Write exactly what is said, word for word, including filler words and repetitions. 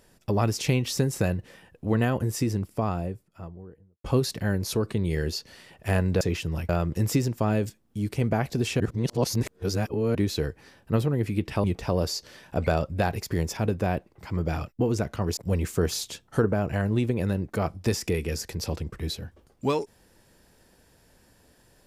A lot has changed since then. We're now in season five. Um, we're in the post Aaron Sorkin years, and uh, like um, in season five, you came back to the show as that producer, and I was wondering if you could tell you tell us about that experience. How did that come about? What was that conversation when you first heard about Aaron leaving, and then got this gig as a consulting producer? Well,